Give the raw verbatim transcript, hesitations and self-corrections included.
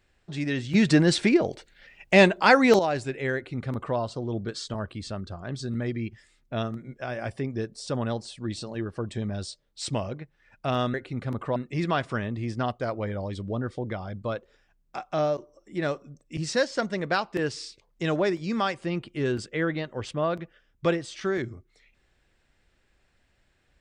that is used in this field. And I realize that Eric can come across a little bit snarky sometimes, and maybe um, I, I think that someone else recently referred to him as smug. Um, Eric can come across, he's my friend. He's not that way at all. He's a wonderful guy, but uh, you know, he says something about this in a way that you might think is arrogant or smug, but it's true.